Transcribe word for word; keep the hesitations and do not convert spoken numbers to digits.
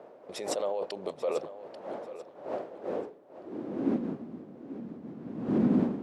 خمسين سنة هو توب في بلده.